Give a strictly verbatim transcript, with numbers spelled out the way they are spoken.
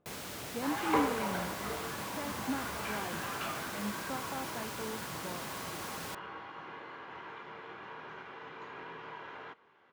Genting Marine, Chestnut Drive, and Sofa Titles Board.